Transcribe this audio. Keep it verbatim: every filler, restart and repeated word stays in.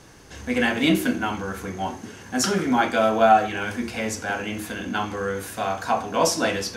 We can have an infinite number if we want. And some of you might go, well, you know, who cares about an infinite number of uh, coupled oscillators?